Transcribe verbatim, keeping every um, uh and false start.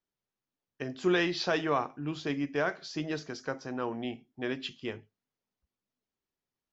Entzuleei saioa luze egiteak zinez kezkatzen nau ni, nere txikian.